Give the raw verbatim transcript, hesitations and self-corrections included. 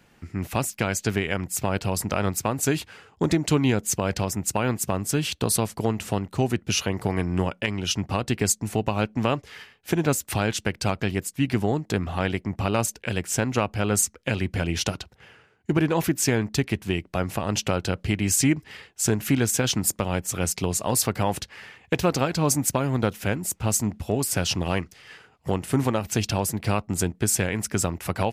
Fastgeiste-W M zweitausendeinundzwanzig und dem Turnier zweitausendzweiundzwanzig, das aufgrund von Covid-Beschränkungen nur englischen Partygästen vorbehalten war, findet das Pfeilspektakel jetzt wie gewohnt im Heiligen Palast Alexandra Palace Ellipelli statt. Über den offiziellen Ticketweg beim Veranstalter P D C sind viele Sessions bereits restlos ausverkauft. Etwa dreitausendzweihundert Fans passen pro Session rein. Rund fünfundachtzigtausend Karten sind bisher insgesamt verkauft.